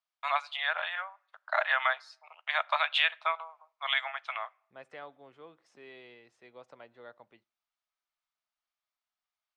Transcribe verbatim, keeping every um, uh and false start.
retornasse dinheiro, aí eu ficaria, mas não me retorna dinheiro, então não, não ligo muito não. Mas tem algum jogo que você, você gosta mais de jogar competitivo?